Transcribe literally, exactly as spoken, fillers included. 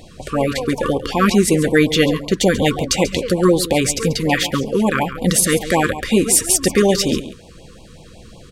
operate with all parties in the region to jointly protect the rules-based international order and to safeguard peace, stability,